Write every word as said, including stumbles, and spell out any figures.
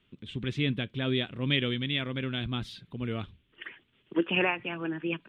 su presidenta, Claudia Romero. Bienvenida, Romero, una vez más. ¿Cómo le va? Muchas gracias, buenos días.